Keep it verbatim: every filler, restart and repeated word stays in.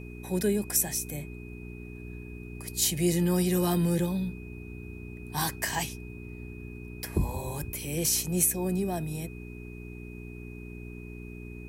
程よくさして、唇の色は無論赤い。到底死にそうには見え。